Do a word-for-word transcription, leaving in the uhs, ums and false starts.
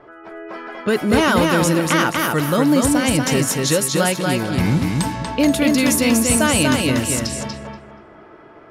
But now, but now there's an there's app, app for lonely, lonely scientists, scientists just, just like, like you. you. Introducing, Introducing Scientist. Scientist.